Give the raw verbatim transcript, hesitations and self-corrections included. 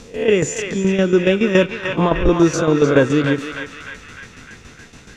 Esquinha do Bem Viver, uma produção do Brasil de